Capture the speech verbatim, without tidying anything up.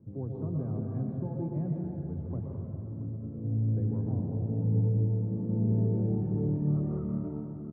for sundown and saw the answer to his question. They were home.